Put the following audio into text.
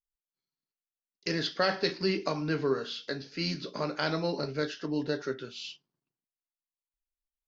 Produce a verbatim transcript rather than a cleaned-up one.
It is practically omnivorous and feeds on animal and vegetable detritus.